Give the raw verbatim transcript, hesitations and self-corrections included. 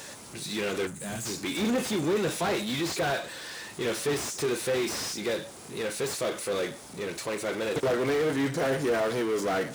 you know, their asses beat. Even if you win the fight, you just got, you know, fist to the face. You got, you know, fist fucked for like, you know, twenty-five minutes. Like when they interviewed Pacquiao, he was like,